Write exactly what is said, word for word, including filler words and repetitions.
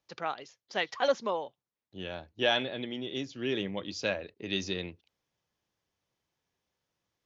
to prize. So tell us more. Yeah, yeah, and, and I mean, it is really in what you said. It is in